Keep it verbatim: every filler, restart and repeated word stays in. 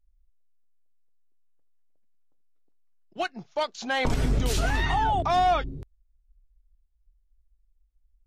What in fuck's name are you doing? Oh! Oh!